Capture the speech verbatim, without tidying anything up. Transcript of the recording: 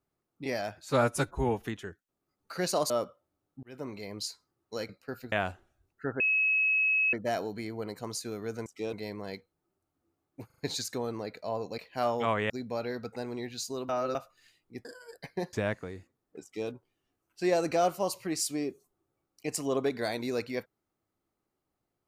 Yeah. So that's a cool feature. Chris also uh, rhythm games, like perfect. Yeah. Perfect. Like that will be when it comes to a rhythm good game, like it's just going like all like how oh, yeah. butter, but then when you're just a little bit off, you get exactly. It's good. So yeah, the Godfall's pretty sweet. It's a little bit grindy, like you have